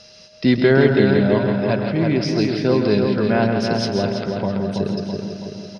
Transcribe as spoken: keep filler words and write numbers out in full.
DeBerardino had previously filled in for Mathis at select performances.